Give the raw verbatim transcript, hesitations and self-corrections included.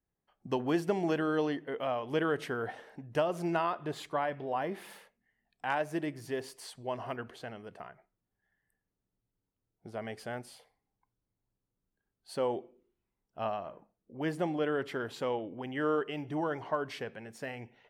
The wisdom literally, uh, literature does not describe life as it exists one hundred percent of the time. Does that make sense? So, uh, wisdom literature, so when you're enduring hardship and it's saying,